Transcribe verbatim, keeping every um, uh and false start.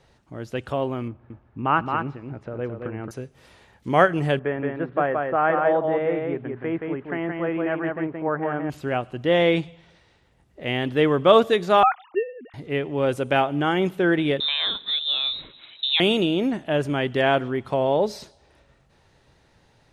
or as they call him, Martin, that's how they would pronounce it. Martin had been just by his side all day. He had been faithfully translating everything for him throughout the day, and they were both exhausted. It was about nine thirty at night, raining, as my dad recalls.